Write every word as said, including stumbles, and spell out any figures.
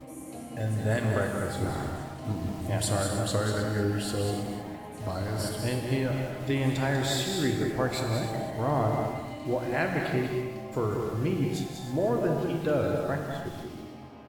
and then Breakfast with. I'm sorry. I'm sorry that you're so biased. And you know, the entire series of Parks and Rec, Ron will advocate for meats more than he does Breakfast with.